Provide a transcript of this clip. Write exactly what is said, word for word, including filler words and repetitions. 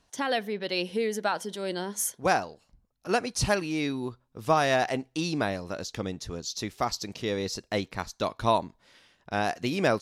Tell everybody who's about to join us. Well, let me tell you via an email that has come into us to fast and curious at acast dot com. Uh, the email